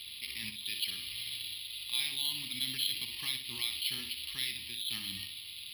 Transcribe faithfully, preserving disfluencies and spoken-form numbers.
and Stitcher. I, along with the membership of Christ the Rock Church, pray that this sermon